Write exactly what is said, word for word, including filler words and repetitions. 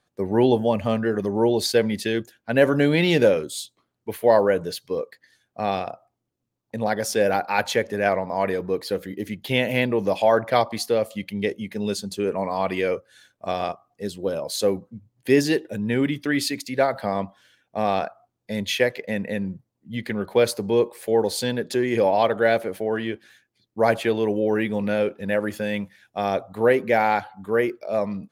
the rule of one hundred or the rule of seventy-two. I never knew any of those before I read this book. Uh, and like I said, I, I checked it out on the audiobook. So if you, if you can't handle the hard copy stuff, you can get, you can listen to it on audio uh, as well. So visit annuity three sixty dot com uh, and check, and, and you can request the book. Ford will send it to you. He'll autograph it for you, write you a little War Eagle note and everything. Uh, great guy, great um,